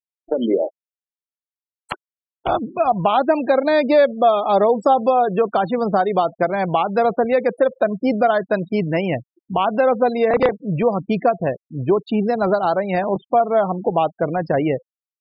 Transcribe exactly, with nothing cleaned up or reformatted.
कर लिया। बात हम कर रहे हैं कि रऊफ साहब जो काशिफ अंसारी बात कर रहे हैं, बात दरअसल ये कि सिर्फ तनकीद बराए तनकीद नहीं है। बात दरअसल ये है कि जो हकीकत है, जो चीजें नजर आ रही हैं उस पर हमको बात करना चाहिए।